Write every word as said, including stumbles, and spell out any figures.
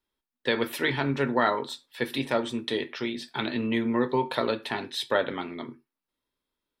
There were three hundred wells, fifty thousand date trees, and innumerable coloured tents spread among them.